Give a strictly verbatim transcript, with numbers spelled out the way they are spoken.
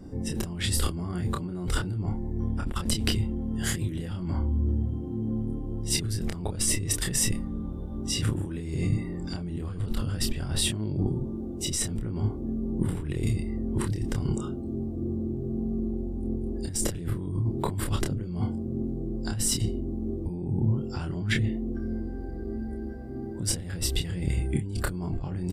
Cet enregistrement est comme un entraînement à pratiquer régulièrement. Si vous êtes angoissé et stressé, si vous voulez améliorer votre respiration ou si simplement vous voulez vous détendre, installez-vous confortablement, assis ou allongé. Vous allez respirer uniquement par le nez.